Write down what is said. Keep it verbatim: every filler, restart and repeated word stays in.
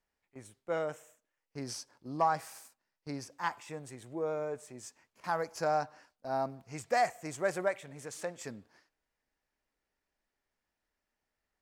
His birth, his life, his actions, his words, his character, um, his death, his resurrection, his ascension.